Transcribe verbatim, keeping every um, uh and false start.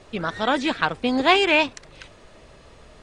في مخرج حرف غيره.